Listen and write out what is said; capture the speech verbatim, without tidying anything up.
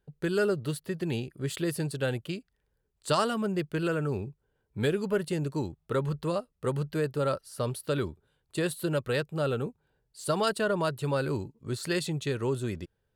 పిల్లల దుస్థితిని విశ్లేషించడానికి, చాలా మంది పిల్లలను మెరుగుపరిచేందుకు ప్రభుత్వ, ప్రభుత్వేతర సంస్థలు చేస్తున్న ప్రయత్నాలను సమాచార మాధ్యమాలు విశ్లేషించే రోజు ఇది.